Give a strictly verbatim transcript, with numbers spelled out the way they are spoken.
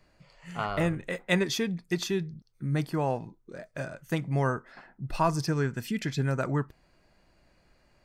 Um, and and it should it should make you all uh, think more positively of the future to know that we're